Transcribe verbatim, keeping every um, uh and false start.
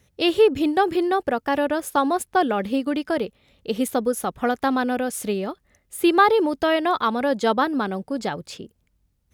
ଏହି ଭିନ୍ନ ଭିନ୍ନ ପ୍ରକାରର ସମସ୍ତ ଲଢ଼େଇଗୁଡ଼ିକରେ ଏହିସବୁ ସଫଳତାମାନର ଶ୍ରେୟ ସୀମାରେ ମୁତୟନ ଆମର ଯବାନମାନଙ୍କୁ ଯାଉଛି ।